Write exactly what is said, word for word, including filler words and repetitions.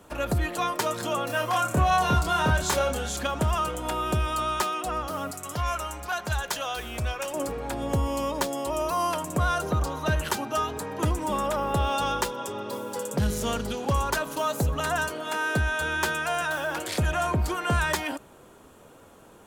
رفیقان با خانمان با همه شمش کمان غارم بده جایی نرم از رضای خدا بمان نزار دواره فاصله